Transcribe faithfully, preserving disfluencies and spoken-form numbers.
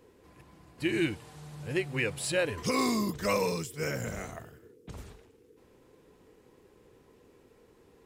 Dude, I think we upset him. Who goes there?